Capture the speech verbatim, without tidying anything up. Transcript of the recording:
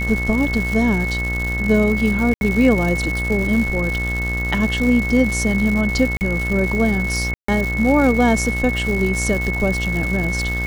The thought of that, though he hardly realized its full import, actually did send him on tiptoe for a glance that more or less effectually set the question at rest.